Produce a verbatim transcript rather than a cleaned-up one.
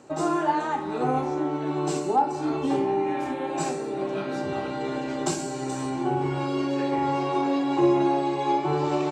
All I know, what you did.